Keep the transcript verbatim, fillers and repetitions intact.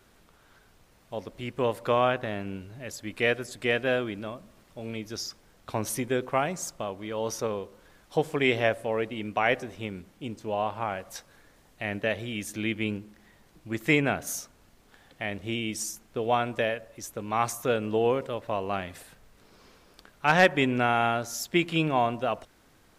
all the people of God, and as we gather together, we not only just consider Christ, but we also hopefully have already invited him into our hearts, and that he is living within us, and he is the one that is the master and Lord of our life. I have been uh, speaking on the